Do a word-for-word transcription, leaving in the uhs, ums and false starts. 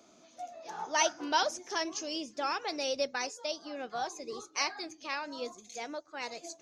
Like most countries dominated by state universities, Athens County is a Democratic state.